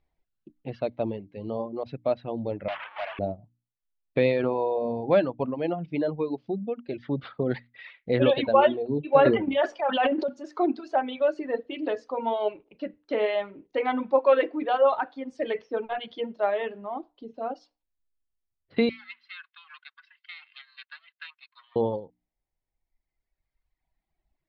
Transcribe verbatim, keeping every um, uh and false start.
exactamente, no, no se pasa un buen rato para nada. Pero bueno, por lo menos al final juego fútbol, que el fútbol es lo Pero que también igual, me gusta igual y bueno, tendrías que hablar entonces con tus amigos y decirles como que, que tengan un poco de cuidado a quién seleccionar y quién traer, ¿no? Quizás. sí, como